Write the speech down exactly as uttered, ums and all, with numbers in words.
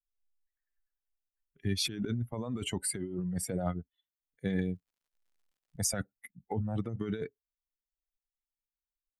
Eee, şeylerini falan da çok seviyorum mesela abi. Eee, mesela k onlarda böyle